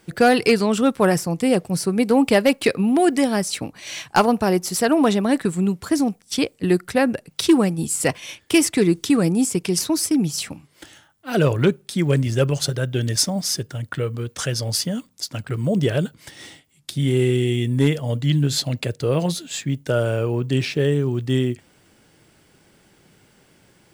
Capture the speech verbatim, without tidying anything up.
L'alcool est dangereux pour la santé, à consommer donc avec modération. Avant de parler de ce salon, moi j'aimerais que vous nous présentiez le club Kiwanis. Qu'est-ce que le Kiwanis et quelles sont ses missions ? Alors, le Kiwanis, d'abord sa date de naissance, c'est un club très ancien, c'est un club mondial qui est né en mille neuf cent quatorze suite à, aux déchets, aux dé...